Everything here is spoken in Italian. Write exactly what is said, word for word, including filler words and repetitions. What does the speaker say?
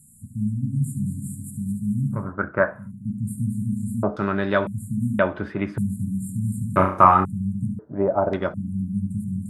Proprio perché sono negli auto, gli auto si risparmiano, arrivi a